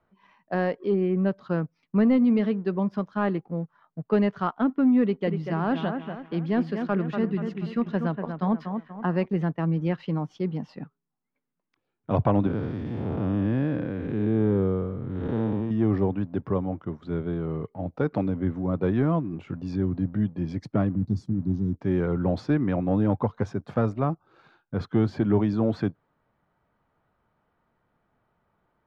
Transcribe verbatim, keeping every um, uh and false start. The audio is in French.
euh, et notre monnaie numérique de banque centrale et qu'on on connaîtra un peu mieux les cas d'usage, eh bien, ce sera l'objet de discussions très importantes avec les intermédiaires financiers, bien sûr. Alors, parlons de... Il y a aujourd'hui de déploiement que vous avez euh, en tête. En avez-vous un d'ailleurs? Je le disais au début, des expérimentations ont déjà été euh, lancées, mais on n'en est encore qu'à cette phase-là. Est-ce que c'est l'horizon, c'est